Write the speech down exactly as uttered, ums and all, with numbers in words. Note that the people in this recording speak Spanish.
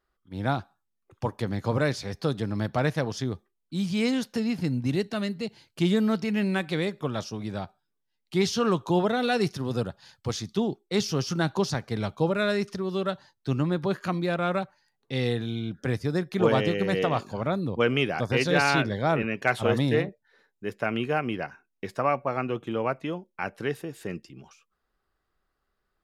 Mira, ¿por qué me cobráis esto? Yo no me parece abusivo. Y ellos te dicen directamente que ellos no tienen nada que ver con la subida, que eso lo cobra la distribuidora. Pues si tú, eso es una cosa que la cobra la distribuidora, tú no me puedes cambiar ahora el precio del kilovatio pues, que me estabas cobrando. Pues mira, entonces ella, es ilegal. En el caso este mí, ¿eh? de esta amiga, mira, estaba pagando el kilovatio a trece céntimos.